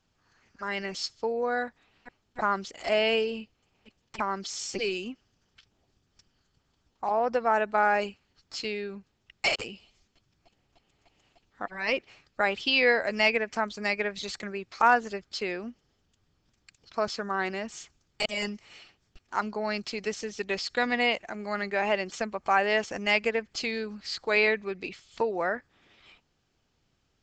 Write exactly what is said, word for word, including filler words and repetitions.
minus four times A times C, all divided by two A. Alright, right here, a negative times a negative is just going to be positive two, plus or minus, and I'm going to, this is a discriminant, I'm going to go ahead and simplify this. A negative two squared would be four.